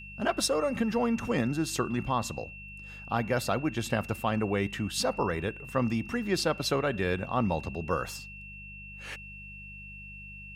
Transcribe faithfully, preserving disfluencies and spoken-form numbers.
An episode on conjoined twins is certainly possible. I guess I would just have to find a way to separate it from the previous episode I did on multiple births.